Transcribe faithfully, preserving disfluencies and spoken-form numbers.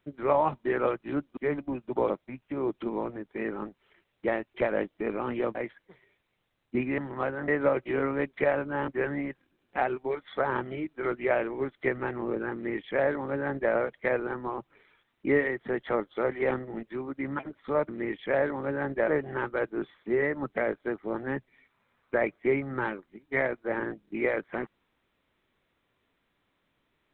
راه دراز شد گل بود دوباره پیچ اتوبان تهران گرد کرج تهران یا بس دیگه اومدن رادیو رو بک کردم یعنی البرز فهمید رادیو البرز که من اومدم میشهر اومدن دعوت کردم و یه سه چهار سالی هم اونجا بودیم. من سواد میشهر اومدن در نود و سه متاسفانه سکته مغزی کردن دیگه اصلا